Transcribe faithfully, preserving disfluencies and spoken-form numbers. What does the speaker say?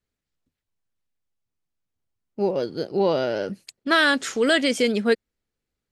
我的我那除了这些，你会